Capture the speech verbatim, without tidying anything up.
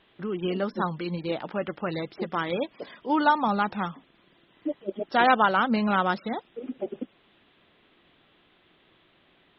တို့ရေလှုပ်ဆောင်ပေးနေတဲ့အဖွဲ့တစ်ဖွဲ့လည်းဖြစ်ပါတယ်ဦးလောင်းမောင်လာထောင်ကြားရပါလားမင်္ဂလာပါရှင်